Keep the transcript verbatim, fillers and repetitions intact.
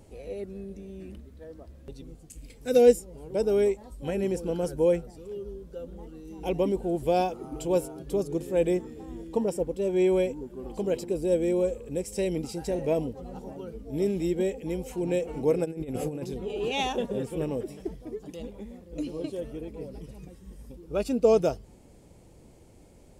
Andy. Otherwise, by the way, my name is Mama's Boy. Album ikuva towards towards Good Friday. Komra supportia wewe, komra tekezea wewe. Next time indichincha album. Nindibe nimfune ngorna nini nifuna tena. Yeah. Nifuna not. Vachin toda.